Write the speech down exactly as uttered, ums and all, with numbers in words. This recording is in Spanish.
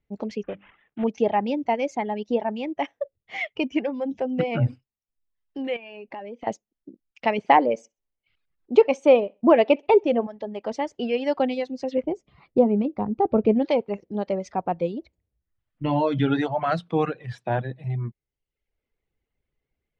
¿cómo se dice? Multiherramienta de esa, la Vicky herramienta, que tiene un montón de, de cabezas, cabezales. Yo qué sé, bueno, que él tiene un montón de cosas y yo he ido con ellos muchas veces y a mí me encanta, porque no te, no te ves capaz de ir. No, yo lo digo más por estar en